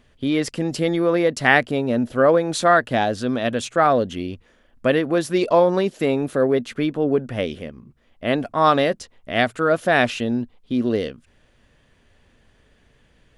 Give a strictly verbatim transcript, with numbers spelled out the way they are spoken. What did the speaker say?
He is continually attacking and throwing sarcasm at astrology, but it was the only thing for which people would pay him, and on it, after a fashion, he lived.